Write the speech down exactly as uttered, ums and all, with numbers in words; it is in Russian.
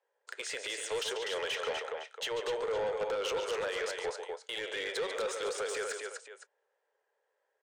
И сидит с волшебненочком. Чего доброго подожжет на нарезку или доведет до слез сосед.